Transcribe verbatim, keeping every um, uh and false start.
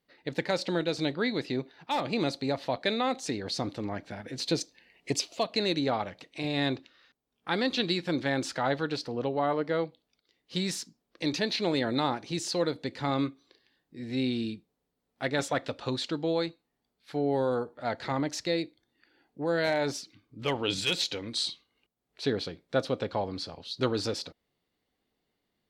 If the customer doesn't agree with you, oh, he must be a fucking Nazi or something like that. It's just, it's fucking idiotic. And I mentioned Ethan Van Sciver just a little while ago. He's, intentionally or not, he's sort of become the, I guess, like the poster boy for uh, Comicsgate. Whereas the Resistance, seriously, that's what they call themselves, the Resistance.